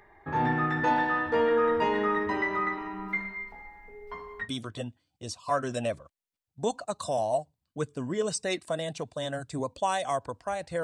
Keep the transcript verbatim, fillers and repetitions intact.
Beaverton is harder than ever. Book a call with the Real Estate Financial Planner to apply our proprietary